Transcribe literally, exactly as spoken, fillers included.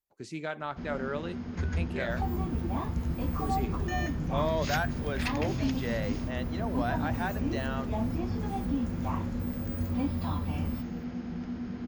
because he got knocked out early. The pink hair. Who's he? Oh, that was O B J. And you know what? I had him down.